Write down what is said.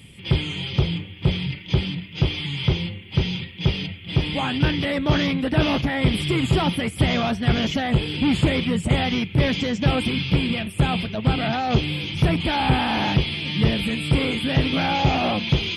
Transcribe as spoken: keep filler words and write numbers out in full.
One Monday morning the devil came. Steve Schultz, they say, was never the same. He shaved his head, he pierced his nose, he beat himself with a rubber hose. Satan lives in Steve's living room.